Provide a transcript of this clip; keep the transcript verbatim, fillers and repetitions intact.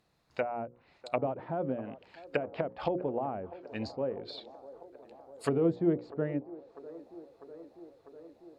that about heaven that kept hope alive in slaves. For those who experienced